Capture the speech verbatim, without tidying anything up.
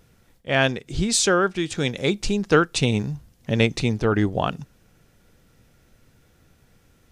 And he served between eighteen thirteen and eighteen thirty-one.